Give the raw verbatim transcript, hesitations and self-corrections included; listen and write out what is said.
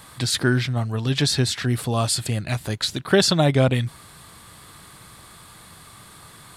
discursion on religious history, philosophy, and ethics that Chris and I got in.